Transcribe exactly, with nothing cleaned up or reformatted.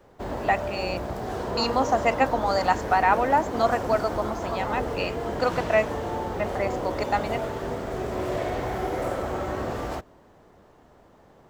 la que vimos acerca como de las parábolas, no recuerdo cómo se llama, que creo que trae refresco, que también es...